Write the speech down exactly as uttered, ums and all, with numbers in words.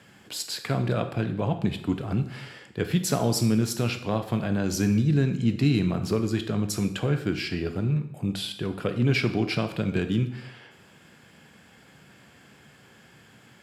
Selbst kam der Appell überhaupt nicht gut an. Der Vizeaußenminister sprach von einer senilen Idee, man solle sich damit zum Teufel scheren, und der ukrainische Botschafter in Berlin